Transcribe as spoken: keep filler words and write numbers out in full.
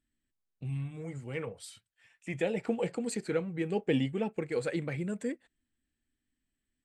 Muy buenos. Literal, es como es como si estuviéramos viendo películas porque, o sea, imagínate